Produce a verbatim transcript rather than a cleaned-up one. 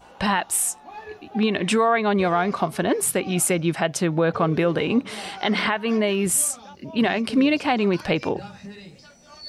perhaps, you know, drawing on your own confidence that you said you've had to work on building and having these, you know, and communicating with people?